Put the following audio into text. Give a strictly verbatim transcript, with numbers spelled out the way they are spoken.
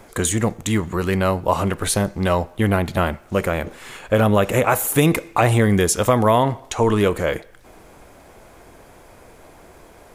Because you don't, do you really know one hundred percent? No, you're ninety-nine, like I am. And I'm like, hey, I think I'm hearing this. If I'm wrong, totally okay.